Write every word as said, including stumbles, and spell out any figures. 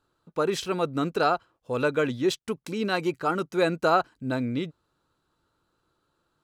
ಪರಿಶ್ರಮದ್ ನಂತ್ರ ಹೊಲಗಳ್ ಎಷ್ಟ್ ಕ್ಲೀನಾಗಿ ಕಾಣುತ್ವೆ ಅಂತ ನಂಗ್ ನಿಜ